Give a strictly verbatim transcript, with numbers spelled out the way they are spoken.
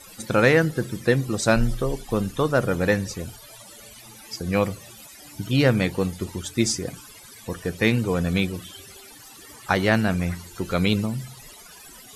mostraré ante tu templo santo con toda reverencia. Señor, guíame con tu justicia, porque tengo enemigos. Alláname tu camino